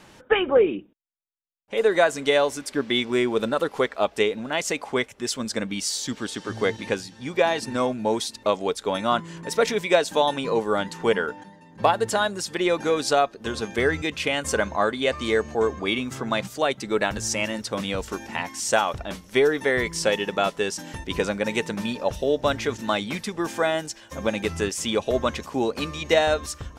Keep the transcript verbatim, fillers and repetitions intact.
Beagley! Hey there guys and gals, it's Gerbeagley with another quick update, and when I say quick, this one's going to be super super quick because you guys know most of what's going on, especially if you guys follow me over on Twitter. By the time this video goes up, there's a very good chance that I'm already at the airport waiting for my flight to go down to San Antonio for PAX South. I'm very very excited about this because I'm going to get to meet a whole bunch of my YouTuber friends, I'm going to get to see a whole bunch of cool indie devs,